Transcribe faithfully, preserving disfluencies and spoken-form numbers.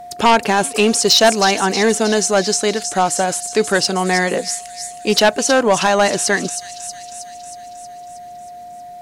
This podcast aims to shed light on Arizona's legislative process through personal narratives. Each episode will highlight a certain